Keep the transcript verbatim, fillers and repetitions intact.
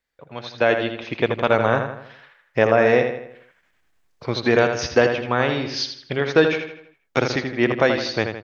uma cidade que fica no Paraná. Ela é considerada a cidade mais... melhor cidade para se viver no país, né?